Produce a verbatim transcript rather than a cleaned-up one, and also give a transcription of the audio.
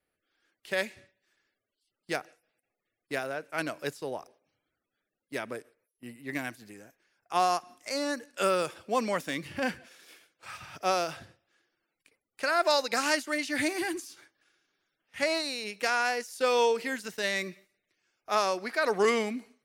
Okay? Yeah. Yeah, that I know. It's a lot. Yeah, but you're going to have to do that. Uh, and uh, one more thing. uh, can I have all the guys raise your hands? Hey, guys, so here's the thing. Uh, we've got a room